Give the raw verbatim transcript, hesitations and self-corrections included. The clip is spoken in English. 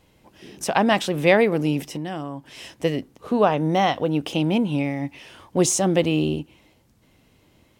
So I'm actually very relieved to know that who I met when you came in here was somebody